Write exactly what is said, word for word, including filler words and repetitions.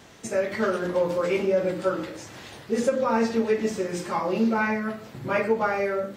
that occurred or for any other purpose. This applies to witnesses Colleen Byer, Michael Byer,